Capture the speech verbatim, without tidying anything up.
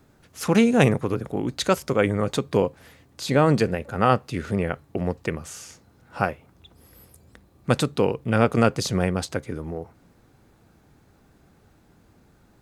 それ以外のことでこう打ち勝つとかいうのはちょっと違うんじゃないかなっていうふうには思ってます。はい。まあちょっと長くなってしまいましたけども、